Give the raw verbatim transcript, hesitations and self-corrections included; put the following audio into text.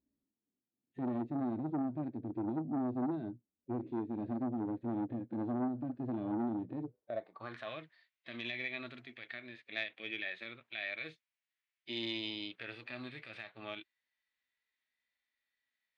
Se le echan a ellos una parte, porque no, no hacen nada, porque se las hacen con que meter, pero solo una parte se la vuelven a meter para que coja el sabor. También le agregan otro tipo de carnes, que es la de pollo y la de cerdo, la de res, y pero eso queda muy rico, o sea, como